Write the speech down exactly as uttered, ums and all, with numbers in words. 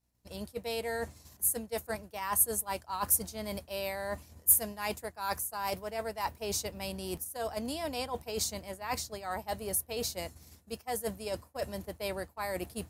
incubator, some different gases like oxygen and air, some nitric oxide, whatever that patient may need. So a neonatal patient is actually our heaviest patient because of the equipment that they require to keep